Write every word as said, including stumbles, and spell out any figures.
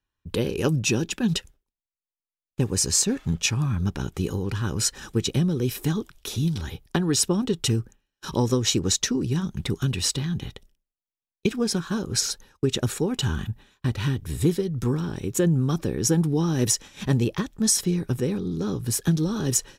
Day of Judgment. There was a certain charm about the old house which Emily felt keenly and responded to, although she was too young to understand it. It was a house which aforetime had had vivid brides and mothers and wives, and the atmosphere of their loves and lives